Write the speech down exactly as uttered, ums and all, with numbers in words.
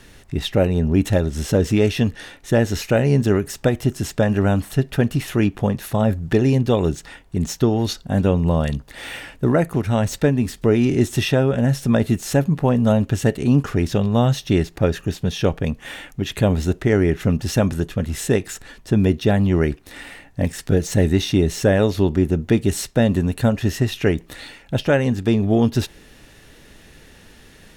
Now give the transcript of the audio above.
The Australian Retailers Association says Australians are expected to spend around twenty-three point five billion dollars in stores and online. The record high spending spree is to show an estimated seven point nine percent increase on last year's post-Christmas shopping, which covers the period from December the twenty-sixth to mid-January. Experts say this year's sales will be the biggest spend in the country's history. Australians are being warned to